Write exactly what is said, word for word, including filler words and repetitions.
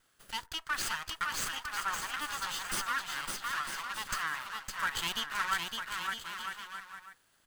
fifty percent of sleep for limited edition smartphones for a limited time. For J D Power,